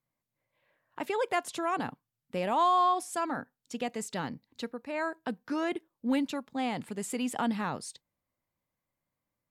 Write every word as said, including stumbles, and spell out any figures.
I feel like that's Toronto. They had all summer to get this done, to prepare a good winter plan for the city's unhoused.